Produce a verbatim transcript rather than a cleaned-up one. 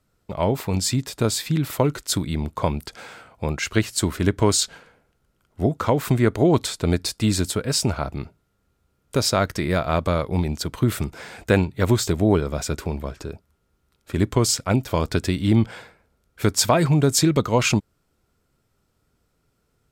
auf und sieht, dass viel Volk zu ihm kommt und spricht zu Philippus: »Wo kaufen wir Brot, damit diese zu essen haben?« Das sagte er aber, um ihn zu prüfen, denn er wusste wohl, was er tun wollte. Philippus antwortete ihm: »Für zweihundert Silbergroschen